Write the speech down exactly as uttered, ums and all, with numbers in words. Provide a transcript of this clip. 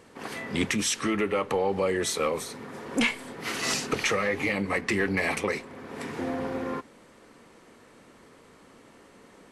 You two screwed it up all by yourselves. But try again, my dear Natalie.